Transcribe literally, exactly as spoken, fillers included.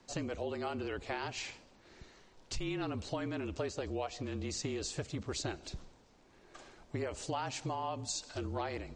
but holding on to their cash. Teen unemployment in a place like Washington, D C is fifty percent. We have flash mobs and rioting.